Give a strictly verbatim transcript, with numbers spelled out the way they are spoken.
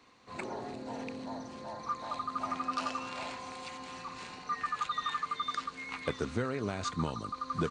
At the very last moment, the